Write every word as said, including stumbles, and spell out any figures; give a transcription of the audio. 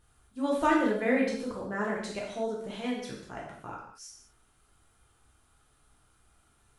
"You will find it a very difficult matter to get hold of the hens," replied the fox.